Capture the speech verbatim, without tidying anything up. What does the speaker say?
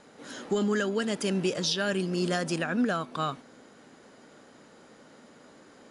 وملونة بأشجار الميلاد العملاقة.